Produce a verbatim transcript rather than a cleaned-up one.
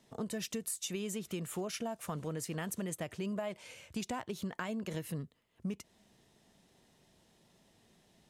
unterstützt Schwesig den Vorschlag von Bundesfinanzminister Klingbeil, die staatlichen Eingriffen mit